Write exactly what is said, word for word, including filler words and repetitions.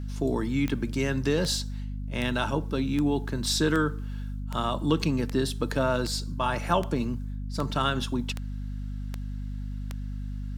for you to begin this, and I hope that you will consider uh, looking at this, because by helping, sometimes we